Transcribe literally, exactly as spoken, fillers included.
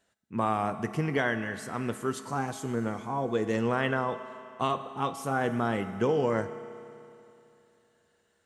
my the kindergartners, I'm the first classroom in the hallway. They line out up outside my door